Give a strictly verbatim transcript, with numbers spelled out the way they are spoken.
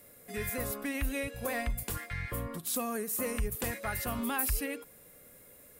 Désespéré, quoi. Tout ça essayer, fait pas jamais marcher.